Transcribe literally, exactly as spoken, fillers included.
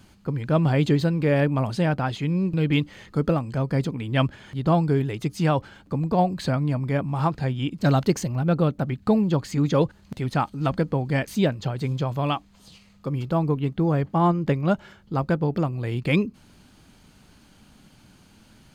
咁如今喺最新嘅馬來西亞大選裏邊，佢不能夠繼續連任，而當佢離職之後，咁剛上任嘅馬克提爾就立即成立一個特別工作小組調查納吉布嘅私人財政狀況啦。咁而當局亦都係頒定啦，納吉布不能離境。